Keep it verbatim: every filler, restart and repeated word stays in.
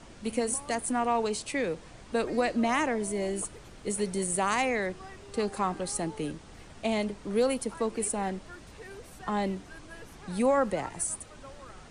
because that's not always true. But what matters is, is the desire to accomplish something, and really to focus on, on your best.